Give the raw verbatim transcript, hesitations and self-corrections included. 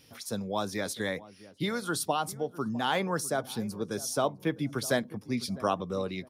Jefferson was yesterday. He was responsible for nine receptions with a sub fifty percent completion probability,